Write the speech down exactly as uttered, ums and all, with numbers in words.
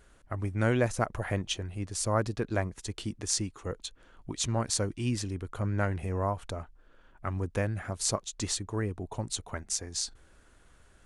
and with no less apprehension he decided at length to keep the secret, which might so easily become known hereafter, and would then have such disagreeable consequences.